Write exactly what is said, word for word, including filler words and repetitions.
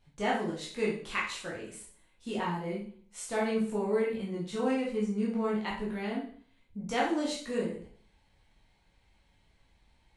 Devilish good catchphrase, he added, starting forward in the joy of his newborn epigram. Devilish good.